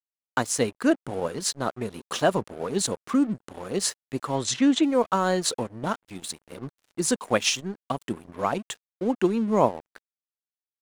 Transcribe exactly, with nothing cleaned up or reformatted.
I say good boys, not merely clever boys or prudent boys, because using your eyes or not using them is a question of doing right or doing wrong.